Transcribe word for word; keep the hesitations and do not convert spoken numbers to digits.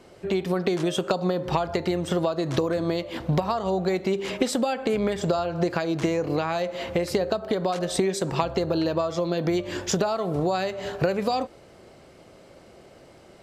T twenty विश्व cup में भारतीय टीम शुरुआती दौरे में बाहर हो गई थी। इस बार टीम में सुधार दिखाई दे रहा है। एशिया कप के बाद शीर्ष भारतीय बल्लेबाजों में भी सुधार हुआ है। रविवार